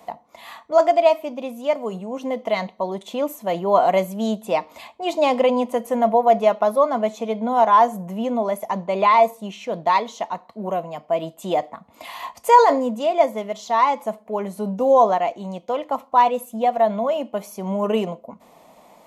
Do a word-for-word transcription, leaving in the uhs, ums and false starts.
Благодаря Федрезерву южный тренд получил свое развитие. Нижняя граница ценового диапазона в очередной раз сдвинулась, отдаляясь еще дальше от уровня паритета. В целом неделя завершается в пользу доллара, и не только в паре с евро, но и по всему рынку.